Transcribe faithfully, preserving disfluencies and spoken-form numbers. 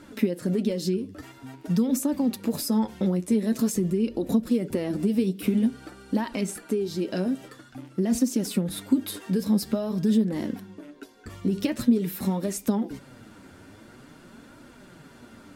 pu être dégagés, dont cinquante pour cent ont été rétrocédés aux propriétaires des véhicules, l'A S T G E, l'association Scout de transport de Genève. Les quatre mille francs restants